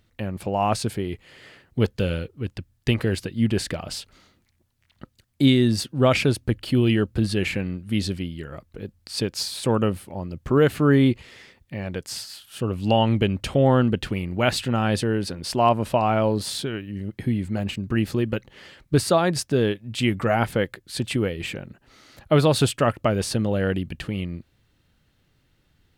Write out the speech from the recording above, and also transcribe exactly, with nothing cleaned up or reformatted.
and philosophy with the with the thinkers that you discuss is Russia's peculiar position vis-a-vis Europe. It sits sort of on the periphery, and it's sort of long been torn between westernizers and Slavophiles, who you've mentioned briefly. But besides the geographic situation, I was also struck by the similarity between